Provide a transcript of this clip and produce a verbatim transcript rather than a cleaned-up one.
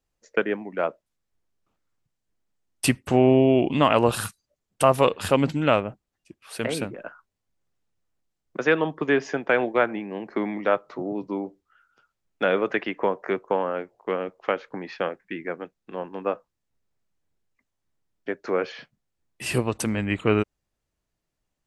estaria molhado. Tipo, não, ela estava realmente molhada. Tipo, cem por cento. Eia. Mas eu não me poder sentar em lugar nenhum, que eu ia molhar tudo. Não, eu vou ter que ir com a que com a, com a, que faz comissão, a que pica, mano. Não, não dá. O que é que tu achas? Eu vou também dizer coisa.